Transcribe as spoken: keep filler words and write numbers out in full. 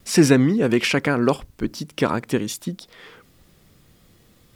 ses amis avec chacun leurs petites caractéristiques.